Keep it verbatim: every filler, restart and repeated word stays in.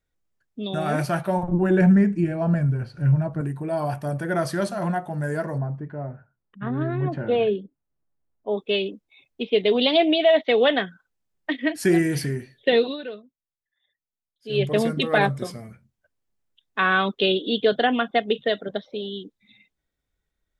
No, No, esa es con Will Smith y Eva Méndez. Es una película bastante graciosa, es una comedia romántica muy, ah, muy ok, chévere. ok. Y si es de William Smith debe ser buena, Sí, sí, seguro. Sí, cien este por es un ciento tipazo. garantizada. Ah, ok. ¿Y qué otras más te has visto de pronto así?